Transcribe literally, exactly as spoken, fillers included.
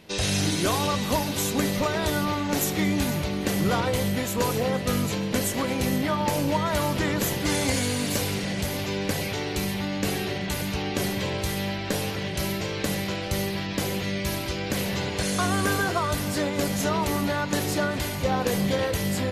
All of hopes we plan and scheme. Life is what happens between your wildest dreams. I'm in a hot day, I don't have the time. Gotta get to